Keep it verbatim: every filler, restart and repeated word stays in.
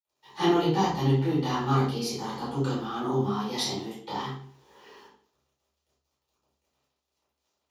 Hän oli päättänyt pyytää markiisitarta tukemaan omaa jäsenyyttään.